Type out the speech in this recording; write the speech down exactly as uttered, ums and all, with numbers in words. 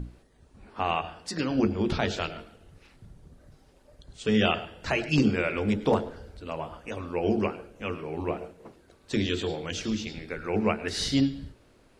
啊，这个人稳如泰山了，所以啊，太硬了容易断，知道吧？要柔软，要柔软，这个就是我们修行一个柔软的心。